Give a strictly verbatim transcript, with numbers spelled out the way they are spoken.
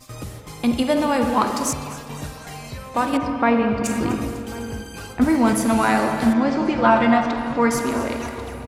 And even though I want to sleep, my body is fighting to sleep. Every once in a while, a noise will be loud enough to force me awake.